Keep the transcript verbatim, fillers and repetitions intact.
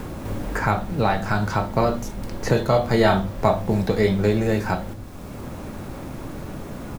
ครับหลายครั้งครับก็เชิดก็พยายามปรับปรุงตัวเองเรื่อยๆครับ